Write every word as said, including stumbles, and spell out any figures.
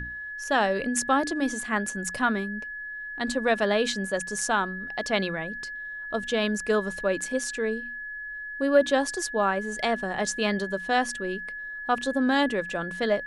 So, in spite of Missus Hanson's coming, and to revelations as to some, at any rate, of James Gilverthwaite's history, we were just as wise as ever at the end of the first week after the murder of John Philip.